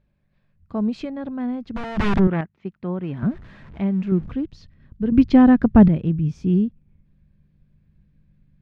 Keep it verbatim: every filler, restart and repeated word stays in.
Komisioner Manajemen Darurat Victoria, Andrew Cripps, berbicara kepada A B C